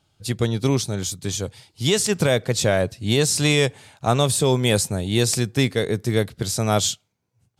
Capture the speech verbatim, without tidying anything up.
типа не трушно или что-то еще. Если трек качает, если оно все уместно, если ты, ты как персонаж